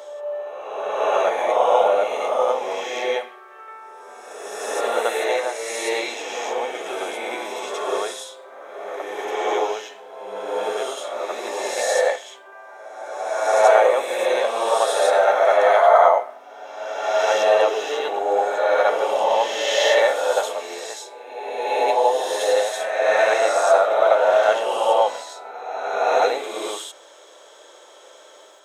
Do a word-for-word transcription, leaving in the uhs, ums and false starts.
Segunda-feira, seis de junho de dois mil e vinte e dois, capítulo de hoje, Números, capítulo vinte e sete. Israel vivia numa sociedade patriarcal. A genealogia do povo era pelo nome de chefes das famílias, e como o censo era realizado para a contagem dos homens. Além disso,